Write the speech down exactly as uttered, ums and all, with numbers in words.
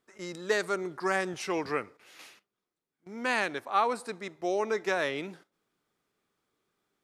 eleven grandchildren. Man, if I was to be born again,